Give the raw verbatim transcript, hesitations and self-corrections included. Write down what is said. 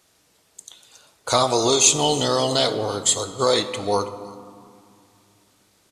Convolutional neural networks are great to work with.